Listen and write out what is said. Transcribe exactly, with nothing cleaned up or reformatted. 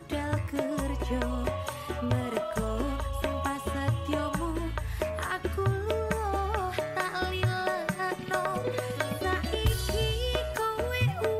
modal kerja mergo sumpah setyomu aku luwih tak lilakno saiki kowe